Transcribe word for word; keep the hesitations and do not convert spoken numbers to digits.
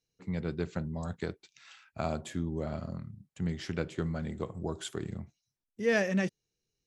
looking at a different market uh, to um, to make sure that your money go, works for you. Yeah, and I